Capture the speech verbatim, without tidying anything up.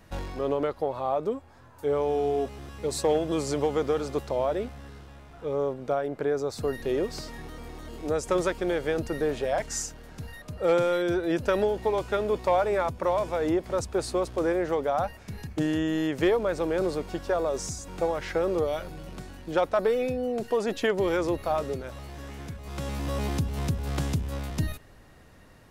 Meu nome é Conrado, eu, eu sou um dos desenvolvedores do Thorin, uh, da empresa Sorteios. Nós estamos aqui no evento D G X uh, e estamos colocando o Thorin à prova aí para as pessoas poderem jogar e ver mais ou menos o que, que elas estão achando. Já está bem positivo o resultado, né?